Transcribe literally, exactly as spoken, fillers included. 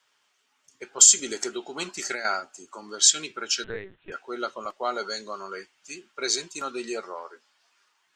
È possibile che documenti creati con versioni precedenti a quella con la quale vengono letti presentino degli errori.